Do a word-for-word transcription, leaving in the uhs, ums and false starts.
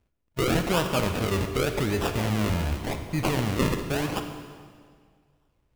Derecho a aparecer el precio de este anime. Season dos.